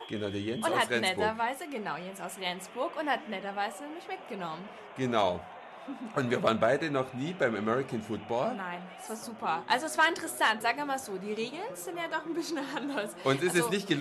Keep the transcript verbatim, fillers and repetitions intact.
Genau, der Jens und aus Rendsburg. Und hat netterweise, genau, Jens aus Rendsburg und hat netterweise mich mitgenommen. Genau. Und wir waren beide noch nie beim American Football. Nein, es war super. Also es war interessant, sagen wir mal so, die Regeln sind ja doch ein bisschen anders. Und ist also, es nicht gelungen,